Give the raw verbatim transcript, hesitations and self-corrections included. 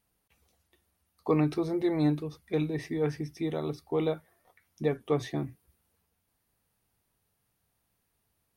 Con estos sentimientos, el decide asistir a la escuela de actuación.